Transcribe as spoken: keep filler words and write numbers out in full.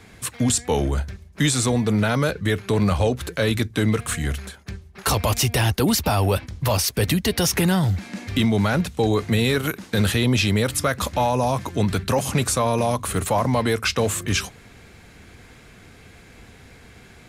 ausbauen. Unser Unternehmen wird durch einen Haupteigentümer geführt. Kapazitäten ausbauen? Was bedeutet das genau? Im Moment bauen wir eine chemische Mehrzweckanlage und eine Trocknungsanlage für Pharmawirkstoff ist